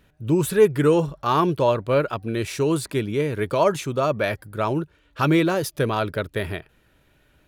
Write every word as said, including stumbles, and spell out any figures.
دوسرے گروہ عام طور پر اپنے شوز کے لیے ریکارڈ شدہ بیک گراؤنڈ ہمیلا استعمال کرتے ہیں۔